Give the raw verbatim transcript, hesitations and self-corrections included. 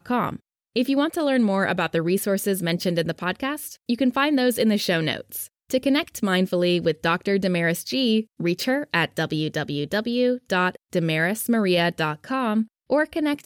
com. If you want to learn more about the resources mentioned in the podcast, you can find those in the show notes. To connect mindfully with Doctor Damaris G, reach her at w w w dot damaris maria dot com or connect